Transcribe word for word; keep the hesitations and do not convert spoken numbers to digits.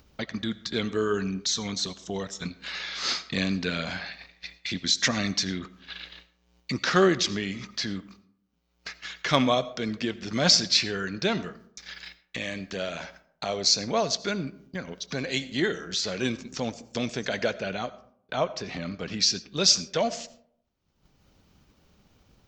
I can do timber and so on and so forth. And, and uh, he was trying to encourage me to come up and give the message here in Denver. And uh, I was saying, well, it's been, you know, it's been eight years. I didn't don't, don't think I got that out out to him, but he said, listen, don't